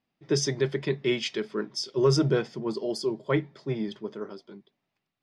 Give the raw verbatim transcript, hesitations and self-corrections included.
Despite the significant age difference, Elizabeth was also quite pleased with her husband.